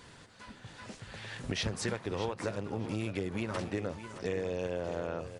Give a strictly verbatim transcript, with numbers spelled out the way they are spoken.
مش هنسيبها كده اهوت، لا نقوم ايه جايبين عندنا آه